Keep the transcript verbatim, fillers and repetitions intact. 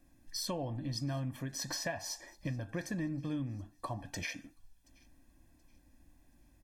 Saughan is known for its success in the Britain in Bloom competition.